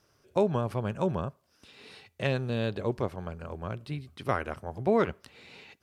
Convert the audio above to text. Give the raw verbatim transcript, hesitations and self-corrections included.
oma van mijn oma en uh, de opa van mijn oma, die, die waren daar gewoon geboren.